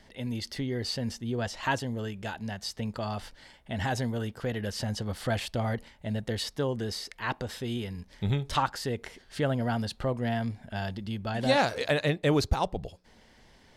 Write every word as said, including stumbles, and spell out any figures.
in these two years since, the U S hasn't really gotten that stink off and hasn't really created a sense of a fresh start, and that there's still this apathy and mm-hmm. toxic feeling around this program. Uh, did you buy that? Yeah, and, and it was palpable.